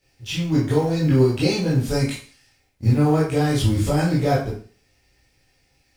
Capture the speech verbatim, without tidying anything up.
She would go into a game and think, you know what, guys, we finally got the